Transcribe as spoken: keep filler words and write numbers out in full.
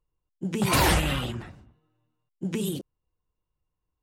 Beat game. Beat.